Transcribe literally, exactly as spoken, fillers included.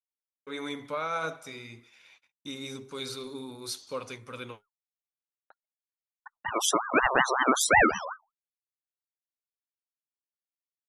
ali um empate e, e depois o, o Sporting perder no.